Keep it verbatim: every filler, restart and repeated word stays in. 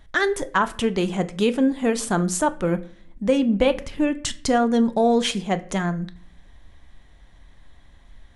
And after they had given her some supper, they begged her to tell them all she had done.